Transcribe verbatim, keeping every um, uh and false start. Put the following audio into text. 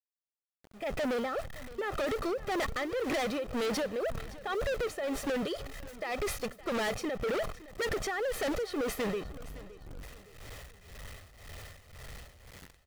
గత నెల నా కొడుకు తన అండర్ గ్రాడ్యుయేట్ మేజర్ ను కంప్యూటర్ సైన్స్ నుండి స్టాటిస్టిక్స్ కు మార్చినప్పుడు నాకు చాలా సంతోషం వేసింది.